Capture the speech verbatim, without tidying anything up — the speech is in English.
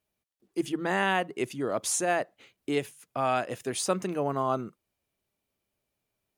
if you're mad, if you're upset, if uh, if there's something going on